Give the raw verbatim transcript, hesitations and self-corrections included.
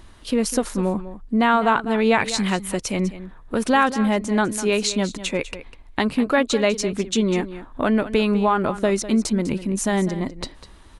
She was sophomore, now that the reaction had set in, was loud in her denunciation of the trick, and congratulated Virginia on not being one of those intimately concerned in it.